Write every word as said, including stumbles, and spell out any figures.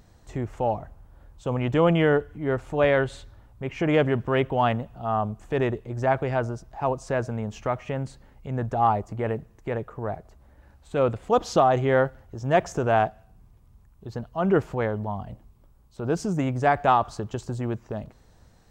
too far. So when you're doing your, your flares, make sure to have your brake line um, fitted exactly as, how it says in the instructions in the die to get it, to get it correct. So the flip side here is next to that is an under-flared line. So this is the exact opposite, just as you would think.